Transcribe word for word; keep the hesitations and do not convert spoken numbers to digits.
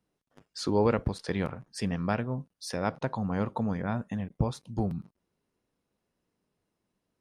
Su obra posterior, sin embargo, se adapta con mayor comodidad en el post-boom.